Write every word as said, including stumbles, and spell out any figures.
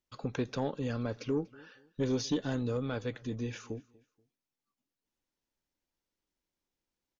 compétent et un matelot, mais aussi un homme avec des défauts.